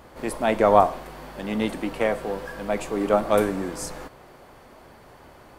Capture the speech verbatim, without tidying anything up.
this may go up, and you need to be careful and make sure you don't overuse.